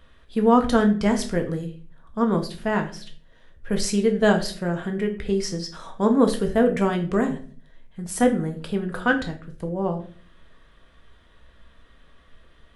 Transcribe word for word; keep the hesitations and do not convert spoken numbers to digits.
He walked on desperately, almost fast, proceeded thus for a hundred paces, almost without drawing breath, and suddenly came in contact with the wall.